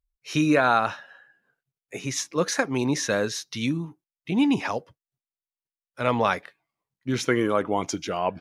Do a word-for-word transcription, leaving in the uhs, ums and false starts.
he uh, he looks at me and he says, "Do you do you need any help?" And I'm like, "You're just thinking he like wants a job."